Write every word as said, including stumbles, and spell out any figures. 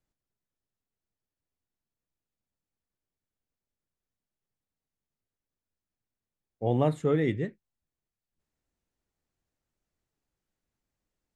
Onlar şöyleydi.